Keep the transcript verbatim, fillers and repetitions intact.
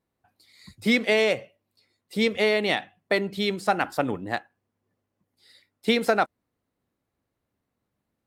ทีม A ทีม A เนี่ยเป็นทีมสนับสนุนฮะทีมสนับ